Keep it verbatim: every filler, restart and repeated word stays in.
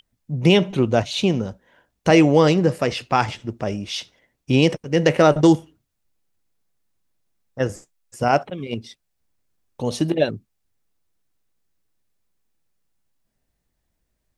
dentro da China, Taiwan ainda faz parte do país. E entra dentro daquela doutrina. Exatamente. Considerando.